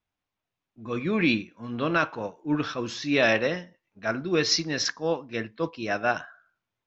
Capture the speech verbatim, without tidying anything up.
Goiuri Ondonako ur-jauzia ere galdu ezinezko geltokia da.